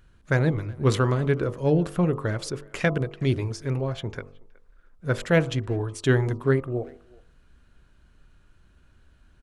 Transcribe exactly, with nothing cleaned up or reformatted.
Van Emmon was reminded of old photographs of cabinet meetings in Washington, of strategy boards during the Great War.